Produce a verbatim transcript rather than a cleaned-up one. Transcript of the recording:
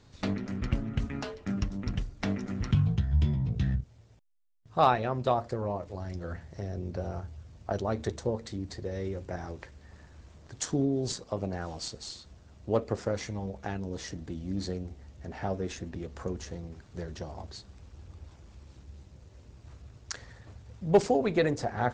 Hi, I'm Doctor Art Langer, and uh, I'd like to talk to you today about the tools of analysis, what professional analysts should be using, and how they should be approaching their jobs. Before we get into